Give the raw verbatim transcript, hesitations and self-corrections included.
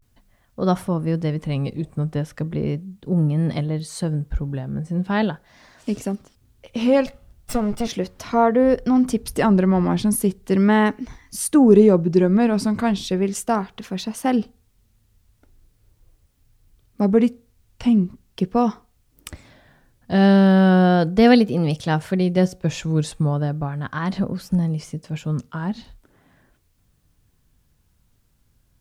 Og da får vi jo det vi trenger uten at det skal bli ungen eller søvnproblemen sin feil. Da. Ikke sant? Helt sånn til slutt, har du noen tips til andre mammaer som sitter med store jobbdrømmer og som kanskje vil starte for seg selv? Hva bør de tenke på? Uh, det var litt innviklet, fordi det spørs hvor små det barnet er, og hvordan den livssituasjonen er.